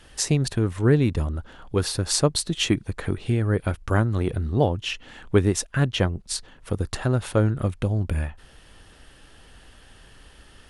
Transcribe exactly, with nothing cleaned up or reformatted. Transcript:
seems to have really done was to substitute the coherer of Branly and Lodge with its adjuncts for the telephone of Dolbear.